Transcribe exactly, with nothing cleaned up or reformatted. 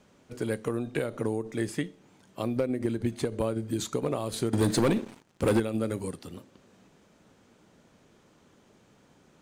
ప్రజలు ఎక్కడుంటే అక్కడ ఓట్లేసి అందరినీ గెలిపించే బాధ్యత తీసుకోమని ఆశీర్వదించమని ప్రజలందరినీ కోరుతున్నాం.